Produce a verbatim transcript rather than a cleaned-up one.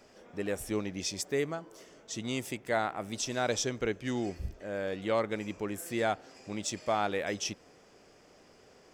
delle azioni di sistema, significa avvicinare sempre più eh, gli organi di polizia municipale ai cittadini.